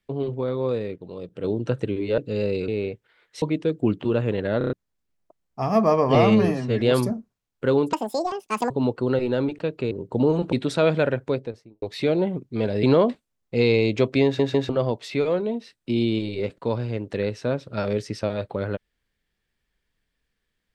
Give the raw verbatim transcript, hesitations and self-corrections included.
Es un juego de como de preguntas triviales, eh, un poquito de cultura general. Ah, va, va, va, me, Eh, me gusta. serían preguntas sencillas, hacemos como que una dinámica que, como un, y tú sabes la respuesta sin opciones, me la di no. Eh, yo pienso en unas opciones y escoges entre esas a ver si sabes cuál es la